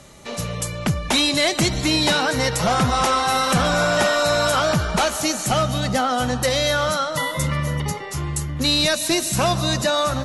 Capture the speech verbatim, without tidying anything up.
किने दित्तियां ने थावां असी सब जानदे आ नी असी सब जान